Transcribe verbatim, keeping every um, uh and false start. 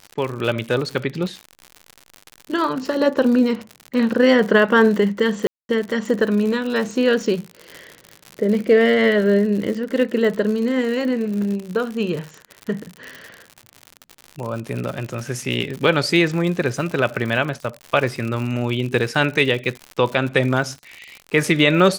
por la mitad de los capítulos. No, ya la terminé. Es re atrapante, te hace, te, te hace terminarla sí o sí. Tenés que ver, yo creo que la terminé de ver en dos días. Bueno, entiendo. Entonces sí, bueno, sí, es muy interesante. La primera me está pareciendo muy interesante, ya que tocan temas que si bien no,